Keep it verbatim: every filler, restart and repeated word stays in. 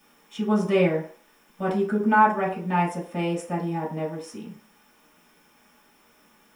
She was there, but he could not recognize a face that he had never seen.